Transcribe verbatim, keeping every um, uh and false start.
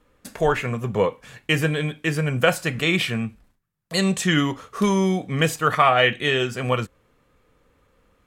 portion of the book is an is an investigation into who Mister Hyde is and what his